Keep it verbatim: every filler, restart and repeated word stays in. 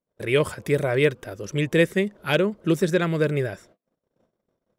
Rioja Tierra Abierta dos mil trece, Aro, Luces de la Modernidad.